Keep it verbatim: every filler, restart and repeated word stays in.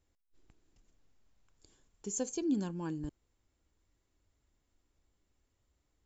ты совсем ненормальная